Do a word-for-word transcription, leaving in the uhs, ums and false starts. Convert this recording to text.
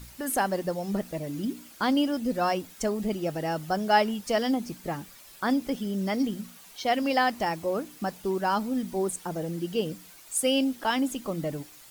ಎರಡು ಸಾವಿರದ ಒಂಬತ್ತರಲ್ಲಿ ಅನಿರುದ್ಧ್ ರಾಯ್ ಚೌಧರಿಯವರ ಬಂಗಾಳಿ ಚಲನಚಿತ್ರ ಅಂತಹೀನ್‌ನಲ್ಲಿ ಶರ್ಮಿಳಾ ಟ್ಯಾಗೋರ್ ಮತ್ತು ರಾಹುಲ್ ಬೋಸ್ ಅವರೊಂದಿಗೆ ಸೇನ್ ಕಾಣಿಸಿಕೊಂಡರು.